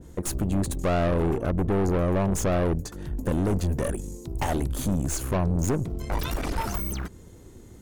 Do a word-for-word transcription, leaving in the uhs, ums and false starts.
It's produced by Abidoza alongside the legendary Ali Keys from Zim.